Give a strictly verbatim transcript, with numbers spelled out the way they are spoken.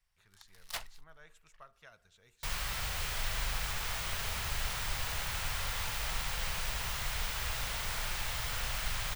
η Χρυσή Αυγή. Σήμερα έχεις τους Σπαρτιάτες, έχεις...